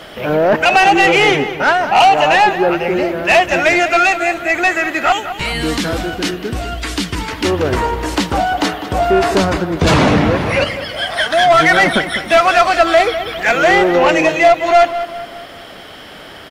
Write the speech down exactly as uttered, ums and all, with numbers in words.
देखो देखो चल रही चल रही, धुआं निकल गया पूरा।